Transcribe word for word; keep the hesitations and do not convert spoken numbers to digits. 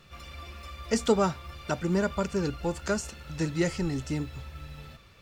Esto va, la primera parte del podcast del viaje en el tiempo.